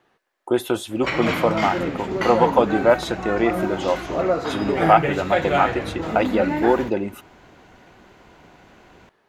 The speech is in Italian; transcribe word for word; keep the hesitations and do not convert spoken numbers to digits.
Questo sviluppo informatico provocò diverse teorie filosofiche, sviluppate da matematici agli albori dell'informatica.